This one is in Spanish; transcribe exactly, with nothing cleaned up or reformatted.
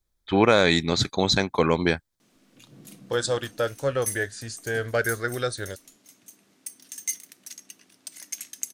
dura y no sé cómo sea en Colombia. Pues ahorita en Colombia existen varias regulaciones